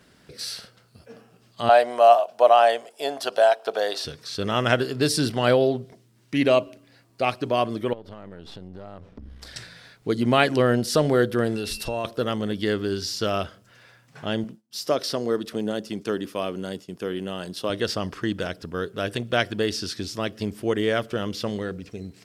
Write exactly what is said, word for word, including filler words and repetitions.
I'm, uh, but I'm into back to basics, and I'm. Had, this is my old beat up Doctor Bob and the Good Old Timers, and uh, what you might learn somewhere during this talk that I'm going to give is uh, I'm stuck somewhere between nineteen thirty-five and nineteen thirty-nine, so I guess I'm pre back to birth. I think back to basics is nineteen forty after. I'm somewhere between